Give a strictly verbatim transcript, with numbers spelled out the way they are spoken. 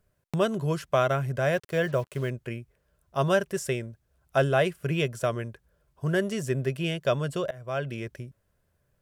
सुमन घोष पारां हिदायत कयल documentary Amartya Sen: a life re-examined हुननि जी ज़िंदगी ऐं कम जो अहवालु ॾिए थी।